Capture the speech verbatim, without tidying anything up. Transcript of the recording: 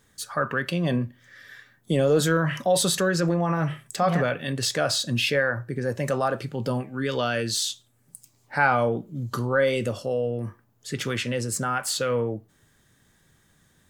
It's heartbreaking. And, you know, those are also stories that we want to talk yeah. about and discuss and share, because I think a lot of people don't realize how gray the whole situation is. It's not so